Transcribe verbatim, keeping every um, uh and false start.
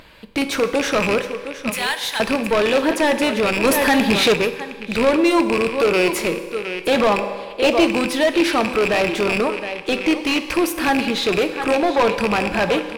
একটি ছোট শহর যার সাধক বল্লভাচার্যের জন্মস্থান হিসেবে ধর্মীয় গুরুত্ব রয়েছে এবং এটি গুজরাটি সম্প্রদায়ের জন্য একটি তীর্থস্থান হিসেবে ক্রমবর্ধমানভাবে